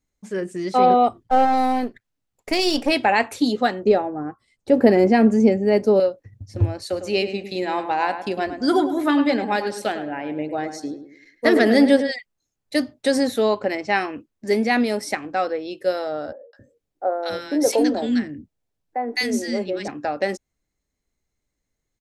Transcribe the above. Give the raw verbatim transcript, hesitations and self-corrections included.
司的资讯？呃呃，可以可以把它替换掉吗？就可能像之前是在做什么手机 A P P， 然后把它替换，如果不方便的话就算了啦，也没关系。但反正就是就就是说，可能像人家没有想到的一个呃新的功能，但是你会想到，但是